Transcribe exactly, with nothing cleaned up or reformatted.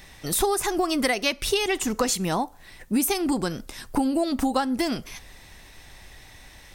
소상공인들에게 피해를 줄 것이며 위생 부분, 공공보건 등